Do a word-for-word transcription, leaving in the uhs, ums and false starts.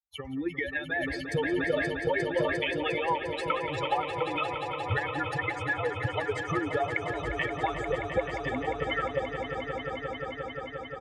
From Liga M X, Toledo, Toyota, and Leon, starting July twenty-ninth. Grab your tickets now at columbus crew dot com and watch the best in North America.